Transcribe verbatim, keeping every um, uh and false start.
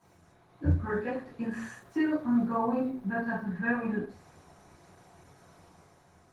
The project is still ongoing but at a very